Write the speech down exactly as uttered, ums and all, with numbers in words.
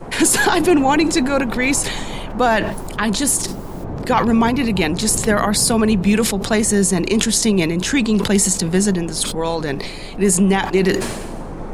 Because I've been wanting to go to Greece, but I just got reminded again, just there are so many beautiful places and interesting and intriguing places to visit in this world, and it is now, it is,